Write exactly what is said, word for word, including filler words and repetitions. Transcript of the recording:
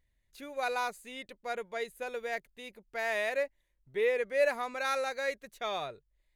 पाछूवला seat पर बैसल व्यक्तिक पएर बेर बेर हमरा लगैत छल।